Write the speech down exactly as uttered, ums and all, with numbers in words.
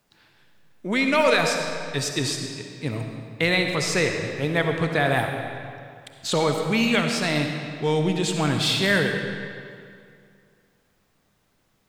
We know that's, it's, it's, you know, it ain't for sale. They never put that out. So if we are saying, well, we just want to share it,